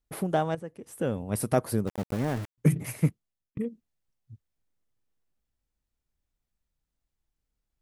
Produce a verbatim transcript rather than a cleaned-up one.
Aprofundar mais a questão. Mas tu tá conseguindo acompanhar?